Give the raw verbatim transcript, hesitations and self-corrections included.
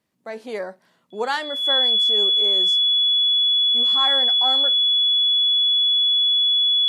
right here. What I'm referring to is you hire an armored